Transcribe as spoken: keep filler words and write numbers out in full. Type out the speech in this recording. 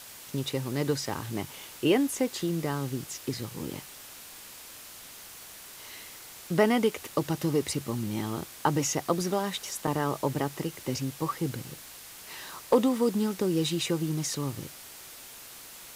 Ničeho nedosáhne, jen se čím dál víc izoluje. Benedikt opatovi připomněl, aby se obzvlášť staral o bratry, kteří pochybili. Odůvodnil to Ježíšovými slovy.